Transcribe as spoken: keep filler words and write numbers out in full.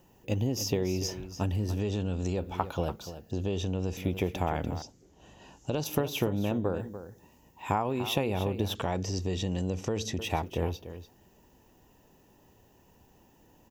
In his series on his vision of the apocalypse, his vision of the future times, let us first remember how Yeshayahu described his vision in the first two chapters.